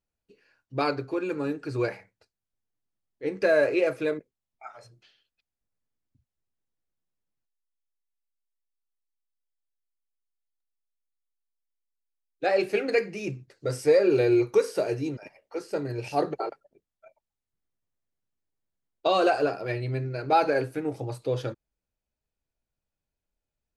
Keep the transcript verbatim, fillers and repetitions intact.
بعد كل ما ينقذ واحد. انت ايه افلام مثلا؟ لا، الفيلم ده جديد، بس هي ال- القصه قديمه، يعني قصه من الحرب العالميه. اه لا لا، يعني من بعد ألفين وخمستاشر.